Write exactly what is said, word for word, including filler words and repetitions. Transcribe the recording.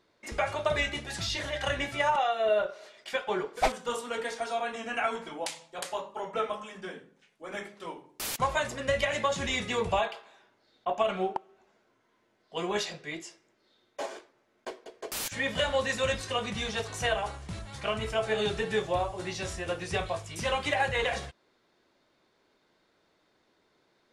تبع كونطابيليتي باسكو الشيخ اللي قريني فيها كيف يقولوا فهمت الدرس ولا كاش حاجه راني هنا نعاود له يا با بروبليم عقلي ندير وانا كتوب صافي نتمنى كاع لي باشولي يديو الباك ابارمو قول واش حبيت Je suis vraiment désolé parce que la vidéo جات قصيره باسكو راني في لا بيريود دي ديفوار وديجا سي لا دوزيام بارتي سيرو كي العاده الى